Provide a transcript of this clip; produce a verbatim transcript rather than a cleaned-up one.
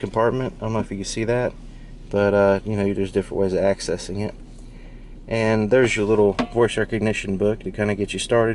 compartment. I don't know if you can see that, but uh, you know, there's different ways of accessing it. And there's your little voice recognition book to kind of get you started.